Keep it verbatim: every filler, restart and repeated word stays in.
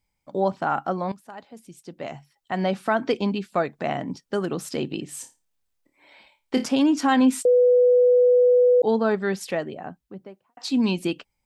author alongside her sister Beth, and they front the indie folk band, the Little Stevies. The teeny tiny all over Australia with their catchy music